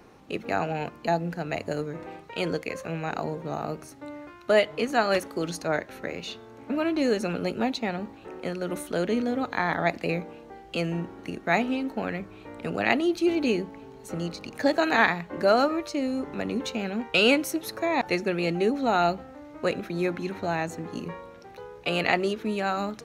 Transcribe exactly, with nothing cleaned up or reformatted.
If y'all want, y'all can come back over and look at some of my old vlogs. But it's always cool to start fresh. What I'm going to do is I'm going to link my channel in a little floaty little eye right there in the right hand corner. And what I need you to do is I need you to click on the eye, go over to my new channel and subscribe. There's going to be a new vlog waiting for your beautiful eyes of you. And I need for y'all to